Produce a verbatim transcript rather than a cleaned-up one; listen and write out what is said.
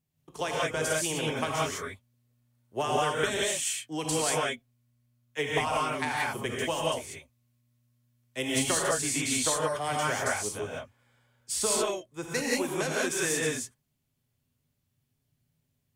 look like the best team in the country, while their bench looks like a bottom half of the Big twelve team. And you start to see these stark contrasts with them. So the thing with Memphis is